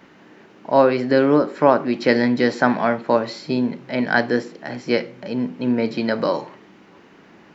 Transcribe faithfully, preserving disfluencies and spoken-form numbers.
or is the road fraught with challenges some unforeseen and others as yet unimaginable